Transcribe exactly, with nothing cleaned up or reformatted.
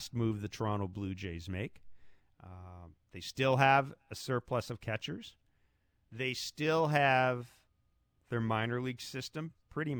move the Toronto Blue Jays make. Uh, they still have a surplus of catchers. They still have their minor league system pretty